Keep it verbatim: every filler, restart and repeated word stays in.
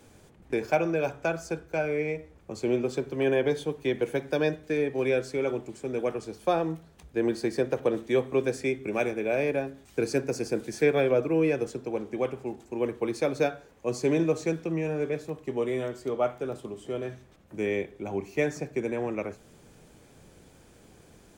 se dejaron de gastar cerca de once mil doscientos millones de pesos, que perfectamente podría haber sido la construcción de cuatro CESFAM, de mil seiscientas cuarenta y dos prótesis primarias de cadera, trescientas sesenta y seis radiopatrullas, doscientos cuarenta y cuatro furgones policiales, o sea, once mil doscientos millones de pesos que podrían haber sido parte de las soluciones de las urgencias que tenemos en la región.